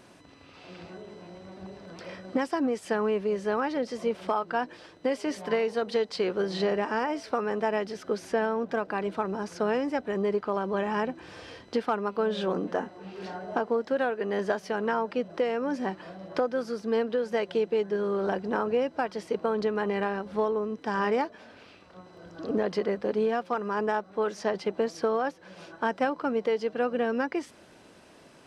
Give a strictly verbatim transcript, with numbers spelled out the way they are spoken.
Nessa missão e visão, a gente se foca nesses três objetivos gerais: fomentar a discussão, trocar informações e aprender e colaborar de forma conjunta. A cultura organizacional que temos é todos os membros da equipe do LACNOG participam de maneira voluntária da diretoria, formada por sete pessoas, até o comitê de programa, que